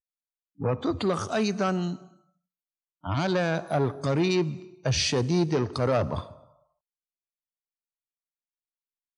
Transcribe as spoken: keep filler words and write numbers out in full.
وتطلق أيضا على القريب الشديد القرابة.